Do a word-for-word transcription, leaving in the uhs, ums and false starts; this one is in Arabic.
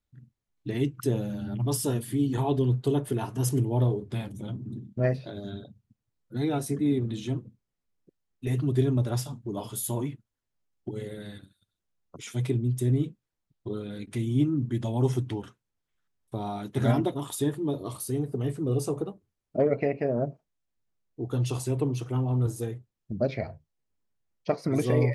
لقيت آه، انا بس في هقعد انط لك في الاحداث من ورا وقدام، فاهم؟ ماشي. آه، راجع يا سيدي من الجيم، لقيت مدير المدرسه والاخصائي ومش فاكر مين تاني، وجايين بيدوروا في الدور. فانت كان تمام. عندك اخصائيين في الم- اخصائيين اجتماعيين في المدرسه وكده؟ ايوه كده كده. وكان شخصياتهم شكلها عامله ازاي؟ بشع. شخص ملوش اي بالظبط.